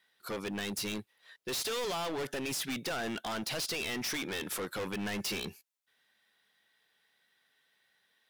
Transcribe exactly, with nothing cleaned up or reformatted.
COVID nineteen, there's still a lot of work that needs to be done on testing and treatment for COVID nineteen.